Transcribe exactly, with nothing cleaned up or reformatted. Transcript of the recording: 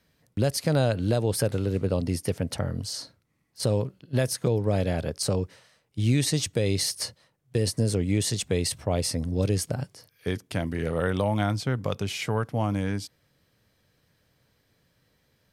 Let's kind of level set a little bit on these different terms. So let's go right at it. So usage-based business or usage-based pricing, what is that? It can be a very long answer, but the short one is